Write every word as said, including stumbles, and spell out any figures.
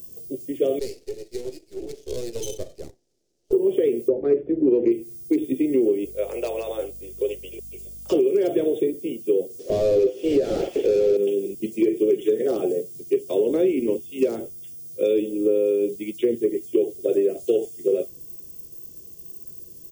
ufficialmente ne siano di più, questo noi non lo sappiamo. Sono cento, ma è sicuro che questi signori eh, andavano avanti con i biglietti. Allora, noi abbiamo sentito uh, sia uh, il direttore generale, che è Paolo Marino, sia uh, il uh, dirigente che si occupa dei rapporti con la